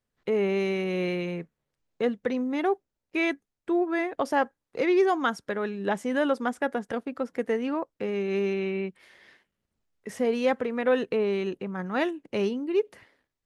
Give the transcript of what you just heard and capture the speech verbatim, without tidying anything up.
Eh, el primero que tuve, o sea, he vivido más, pero el, así de los más catastróficos que te digo, eh, sería primero el, el Emanuel e Ingrid.